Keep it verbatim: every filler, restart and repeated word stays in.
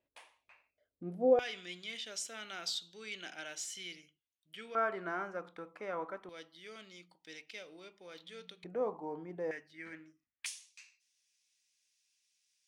Mvua imenyesha sana asubuhi na alasiri. Jua linaanza kutokea wakati wa jioni kupelekea uwepo wa joto kidogo mida ya jioni.